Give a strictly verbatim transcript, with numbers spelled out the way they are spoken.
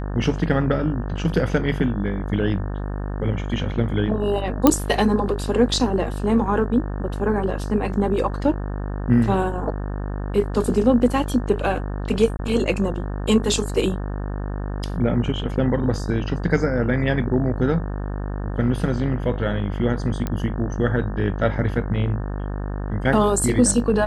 وشفتي كمان بقى ال... طب شفتي افلام ايه في ال... في العيد، ولا ما شفتيش افلام في العيد؟ آه، بص انا ما بتفرجش على افلام عربي، بتفرج على افلام اجنبي اكتر. امم فالتفضيلات بتاعتي بتبقى تجاه الاجنبي. انت شفت ايه؟ لا ما شفتش افلام برضه، بس شفت كذا اعلان يعني برومو وكده، وكانوا لسه نازلين من فتره، يعني في واحد اسمه سيكو سيكو، وفي واحد بتاع الحريفه اتنين، كان في حاجات اه، كتير سيكو يعني. سيكو ده